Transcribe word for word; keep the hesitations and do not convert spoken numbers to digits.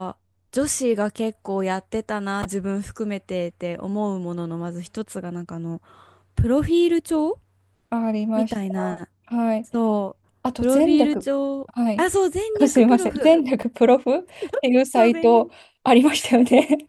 女子が結構やってたな、自分含めてって思うものの、まず一つがなんかあの、プロフィール帳ありまみした。たいな、はい。そう、あと、プロフィール前略、帳、はい。あ、そう、全あすいません。略プロフ。前略プロフっていうサそう、イト全略ありましたよね。